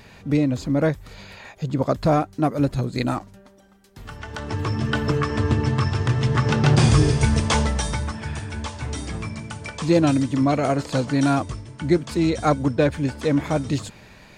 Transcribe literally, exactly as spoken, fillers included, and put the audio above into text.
بين سمره حج بقتا نبعل توزينا زينا نمجمار أرسل زينا قبطي أب قداي فلسطين حدث